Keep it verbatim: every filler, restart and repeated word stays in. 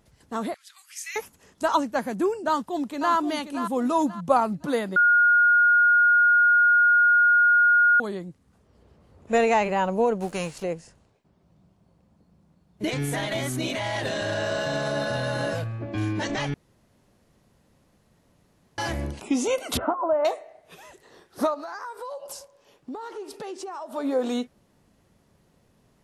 Nou hebben ze ook gezegd dat als ik dat ga doen, dan kom ik in aanmerking voor loopbaanplanning. Ben ik eigenlijk aan een woordenboek ingeslikt? Dit zijn is niet erg. Je ziet het al, hè? Vanavond maak ik speciaal voor jullie